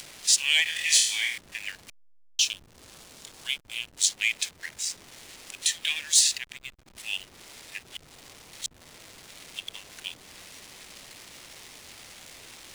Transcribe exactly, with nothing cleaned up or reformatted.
Slide his way and their chill. The great man was laid to rest. The two daughters stepping in the fall and